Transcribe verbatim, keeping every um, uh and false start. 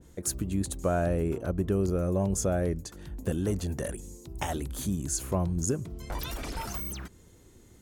produced by Abidoza alongside the legendary Ali Keys from Zim.